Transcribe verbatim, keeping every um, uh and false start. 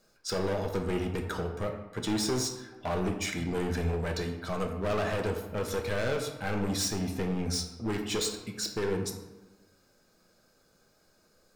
So a lot of the really big corporate producers are literally moving already kind of well ahead of, of the curve, and we see things we've just experienced